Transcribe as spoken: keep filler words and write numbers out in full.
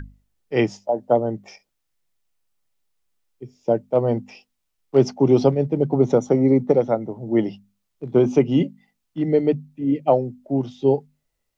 Exactamente, exactamente. Pues curiosamente me comencé a seguir interesando, Willy. Entonces seguí y me metí a un curso